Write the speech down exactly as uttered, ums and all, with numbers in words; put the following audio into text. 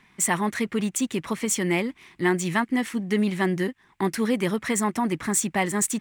Sa rentrée politique et professionnelle, lundi vingt-neuf août deux mille vingt-deux, entouré des représentants des principales institutions